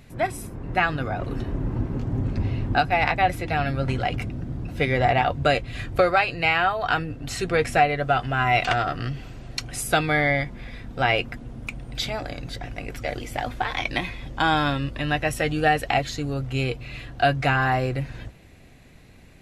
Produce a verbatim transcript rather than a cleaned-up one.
That's down the road. Okay, I gotta sit down and really like figure that out. But for right now, I'm super excited about my um summer like challenge. I think it's gonna be so fun. Um and like I said, you guys actually will get a guide